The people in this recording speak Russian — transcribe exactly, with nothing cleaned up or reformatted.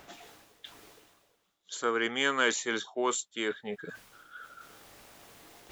современная сельхозтехника